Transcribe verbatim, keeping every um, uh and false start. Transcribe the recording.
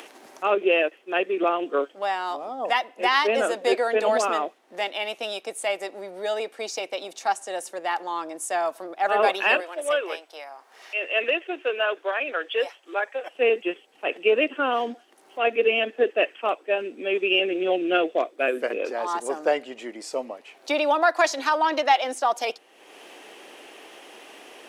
Oh, yes, maybe longer. Well, wow. that, that is a, a bigger endorsement than anything you could say. That we really appreciate that you've trusted us for that long. And so from everybody oh, here, we want to say thank you. And, and this is a no-brainer. Just yeah. like I said, just like, get it home, plug it in, put that Top Gun movie in, and you'll know what those Fantastic. is. Awesome. Well, thank you, Judy, so much. Judy, one more question. How long did that install take?